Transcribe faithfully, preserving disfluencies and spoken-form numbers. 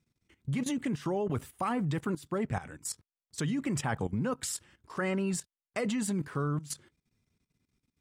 Gives you control with five different spray patterns, so you can tackle nooks, crannies, edges, and curves